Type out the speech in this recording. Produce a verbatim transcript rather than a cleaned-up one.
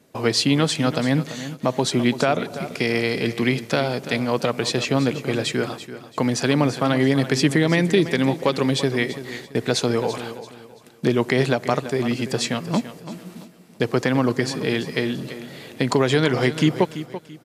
los vecinos, sino también va a posibilitar que el turista tenga otra apreciación de lo que es la ciudad. Comenzaremos la semana que viene específicamente y tenemos cuatro meses de, de plazo de obra, de lo que es la parte de licitación, ¿no? Después tenemos lo que es el, el, la incorporación de los equipos.